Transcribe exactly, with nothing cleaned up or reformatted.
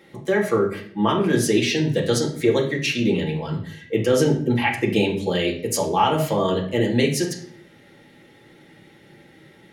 There for monetization that doesn't feel like you're cheating anyone. It doesn't impact the gameplay. It's a lot of fun, and it makes it